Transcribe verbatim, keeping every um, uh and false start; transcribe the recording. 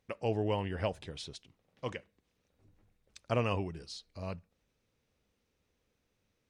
to overwhelm your healthcare system. Okay. I don't know who it is. Uh,